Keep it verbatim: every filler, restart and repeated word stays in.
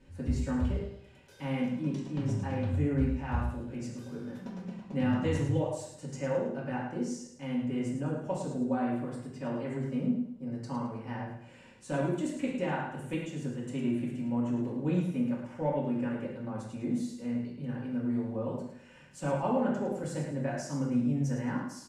for this drum kit, and it is a very powerful piece of equipment. Now, there's lots to tell about this, and there's no possible way for us to tell everything in the time we have. So we've just picked out the features of the T D fifty module that we think are probably going to get the most use and, you know, in the real world. So I want to talk for a second about some of the ins and outs